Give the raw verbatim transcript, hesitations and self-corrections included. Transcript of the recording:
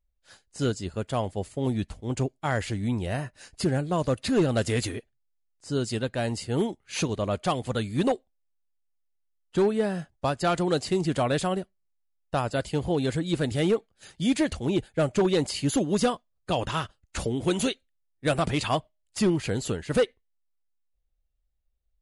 自己和丈夫风雨同舟二十余年，竟然落到这样的结局，自己的感情受到了丈夫的愚弄。周燕把家中的亲戚找来商量，大家听后也是义愤填膺，一致同意让周燕起诉吴江，告他重婚罪，让他赔偿精神损失费。